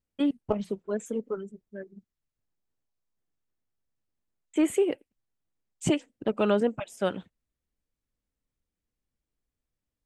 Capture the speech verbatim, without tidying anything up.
Sí, por supuesto, lo conocí. Claro. Sí, sí, sí, lo conoce en persona.